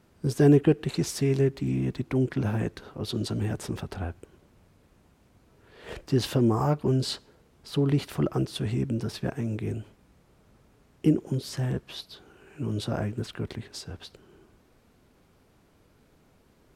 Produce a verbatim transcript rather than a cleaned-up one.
Es ist eine göttliche Seele, die die Dunkelheit aus unserem Herzen vertreibt. Die es vermag, uns so lichtvoll anzuheben, dass wir eingehen. In uns selbst, in unser eigenes göttliches Selbst.